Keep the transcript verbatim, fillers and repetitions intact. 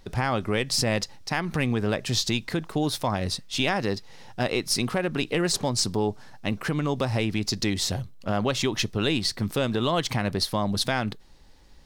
The power grid said tampering with electricity could cause fires. She added, uh, it's incredibly irresponsible and criminal behaviour to do so. Uh, West Yorkshire Police confirmed a large cannabis farm was found